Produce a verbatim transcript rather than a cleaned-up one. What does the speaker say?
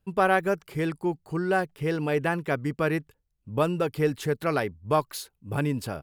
परम्परागत खेलको खुल्ला खेल मैदानका विपरीत बन्द खेल क्षेत्रलाई 'बक्स' भनिन्छ।